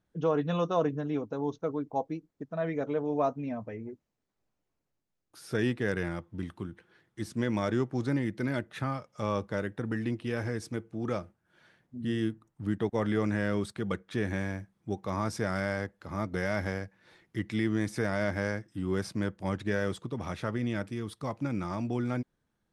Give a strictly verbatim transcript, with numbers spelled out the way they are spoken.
जो ओरिजिनल होता है ओरिजिनल ही होता है, वो उसका कोई कॉपी कितना भी कर ले वो बात नहीं आ पाएगी। सही कह रहे हैं आप बिल्कुल। इसमें मारियो पूजे ने इतने अच्छा कैरेक्टर बिल्डिंग किया है इसमें पूरा, हम्म। कि वीटो कॉर्लियोन है, उसके बच्चे हैं, वो कहाँ से आया है, कहाँ गया है। इटली में से आया है, यूएस में पहुंच गया है, उसको तो भाषा भी नहीं आती है, उसको अपना नाम बोलना